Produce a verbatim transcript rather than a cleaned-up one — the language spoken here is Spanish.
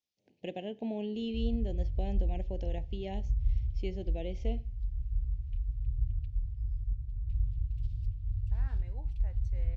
preparar como un living donde se puedan tomar fotografías, si eso te parece. Ah, me gusta, che.